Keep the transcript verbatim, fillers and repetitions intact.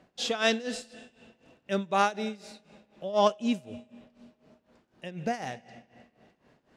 Shyness embodies all evil and bad.